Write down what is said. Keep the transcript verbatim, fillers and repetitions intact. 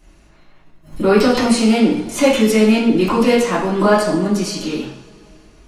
로이터 통신은 새 규제는 미국의 자본과 전문 지식이